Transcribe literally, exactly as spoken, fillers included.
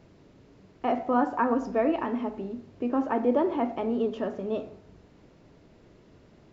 at first I was very unhappy because I didn't have any interest in it